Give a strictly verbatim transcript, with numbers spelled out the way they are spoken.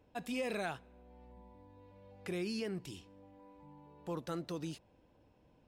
la tierra. Creí en ti, por tanto dije,